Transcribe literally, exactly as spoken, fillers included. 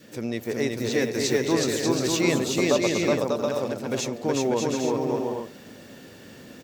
فهمني في اي اتجاه تونس ماشيين باش نكونوا